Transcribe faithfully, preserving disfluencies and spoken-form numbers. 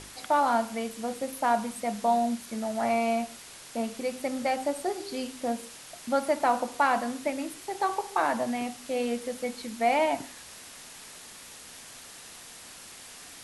Te falar, às vezes você sabe se é bom, se não é. E aí, queria que você me desse essas dicas. Você tá ocupada? Não sei nem se você tá ocupada, né? Porque se você tiver,